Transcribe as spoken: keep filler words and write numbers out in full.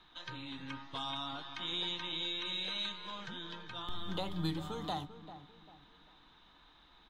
That beautiful time